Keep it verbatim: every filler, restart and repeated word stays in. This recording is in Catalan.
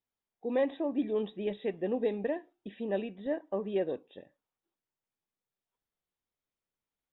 Comença el dilluns dia set de novembre i finalitza el dia dotze.